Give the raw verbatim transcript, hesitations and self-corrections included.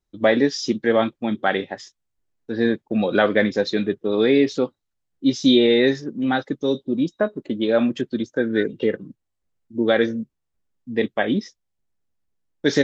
Los bailes siempre van como en parejas. Entonces, como la organización de todo eso. Y si es más que todo turista, porque llega muchos turistas de, de lugares del país, pues se